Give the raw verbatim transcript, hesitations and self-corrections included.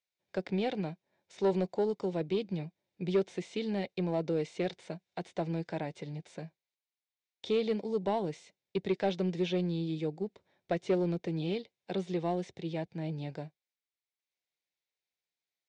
Как мерно, словно колокол в обедню, бьется сильное и молодое сердце отставной карательницы. Кейлин улыбалась, и при каждом движении ее губ по телу Натаниэль разливалась приятная нега.